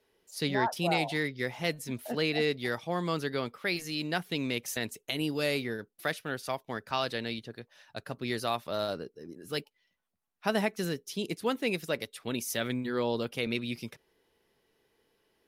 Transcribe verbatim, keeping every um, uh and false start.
So you're Not a teenager, well. Your head's inflated, your hormones are going crazy. Nothing makes sense anyway. You're freshman or sophomore in college. I know you took a, a couple years off. Uh, it's like, how the heck does a teen? It's one thing if it's like a twenty-seven year old. Okay, maybe you can